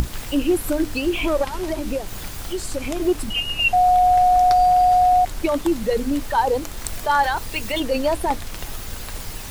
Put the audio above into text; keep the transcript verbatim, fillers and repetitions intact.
ਇਹ ਸੁਣ ਕੇ ਹੈਰਾਨ ਰਹਿ ਗਿਆ ਕਿ ਸ਼ਹਿਰ ਵਿੱਚ ਕਿਉਂਕਿ ਗਰਮੀ ਕਾਰਨ ਤਾਰਾਂ ਪਿਘਲ ਗਈਆਂ ਸਨ।